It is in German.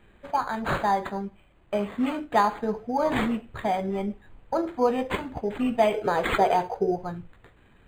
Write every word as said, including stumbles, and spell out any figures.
Die Veranstaltung erhielt dafür hohe Siegprämien und wurde zum Profi-Weltmeister erkoren.